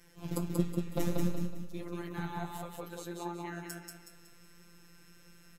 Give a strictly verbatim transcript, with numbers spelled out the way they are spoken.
Even right now, I'll put this on here.